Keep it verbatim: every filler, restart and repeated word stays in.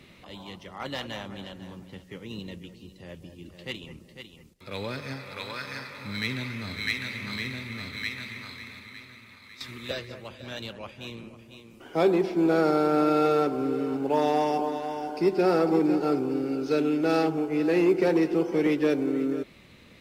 أن يجعلنا من المنتفعين بكتابه الكريم. روائع روائع من النار من النار من النار من النار. بسم الله الرحمن الرحيم. ألف لام را كتاب أنزلناه إليك لتخرج